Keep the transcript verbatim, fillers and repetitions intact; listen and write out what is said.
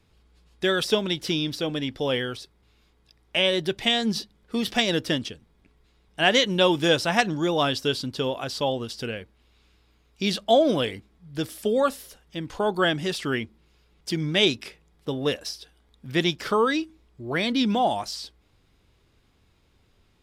There are so many teams, so many players, and it depends who's paying attention. And I didn't know this. I hadn't realized this until I saw this today. He's only the fourth in program history to make the list. Vinny Curry, Randy Moss,